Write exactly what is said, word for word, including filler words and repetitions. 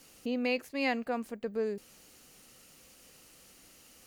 He makes me uncomfortable.